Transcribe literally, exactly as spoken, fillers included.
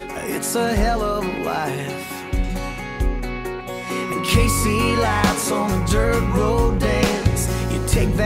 It's a hell of a life. And K C lights on a dirt road dance. You take that